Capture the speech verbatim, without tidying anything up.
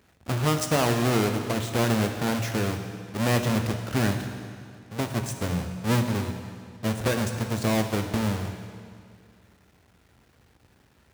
A hostile word, by starting a contrary, imaginative current, buffets them rudely and threatens to dissolve their being.